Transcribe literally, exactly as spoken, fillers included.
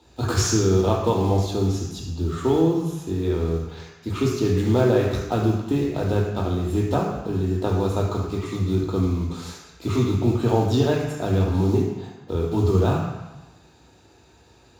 que ce rapport mentionne ce type de choses. C'est euh, quelque chose qui a du mal à être adopté à date par les États. Les États voient ça comme quelque chose de, comme quelque chose de concurrent direct à leur monnaie, euh, au dollar.